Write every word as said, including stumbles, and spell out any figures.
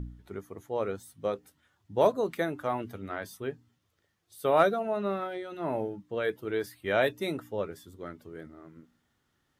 three for forest, but Bogle can counter nicely. So I don't wanna, you know, play too risky. I think forest is going to win. Um,